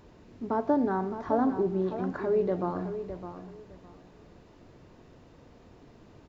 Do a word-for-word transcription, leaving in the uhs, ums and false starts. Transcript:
Butter Naan Talam Ubi and Kari Debal